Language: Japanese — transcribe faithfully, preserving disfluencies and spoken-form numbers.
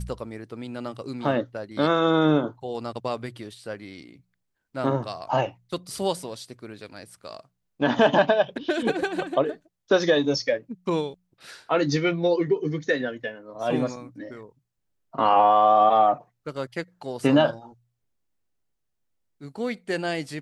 とか見るとみんななんか海行ったり、はい、こうなんかバーベキューしたり、なんかちょっとそわそわしてくるじゃないですか。あれ確かに確かに。そう。あれ自分も動、動きたいなみたいなのがありますもんね。そうなんですよ。ああ。だから結構その動いてない自